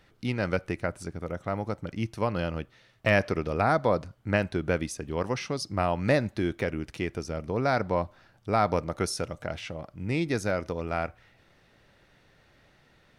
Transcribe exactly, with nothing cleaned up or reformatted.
Innen vették át ezeket a reklámokat, mert itt van olyan, hogy eltöröd a lábad, mentő bevisz egy orvoshoz, már a mentő került kétezer dollárba, lábadnak összerakása négyezer dollár,